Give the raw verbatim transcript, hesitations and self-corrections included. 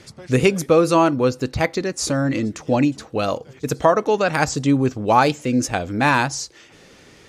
The Higgs boson was detected at CERN in twenty twelve. It's a particle that has to do with why things have mass,